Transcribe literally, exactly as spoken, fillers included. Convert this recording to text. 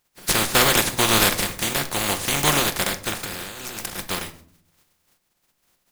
Se usaba el escudo de Argentina como símbolo de carácter federal del territorio.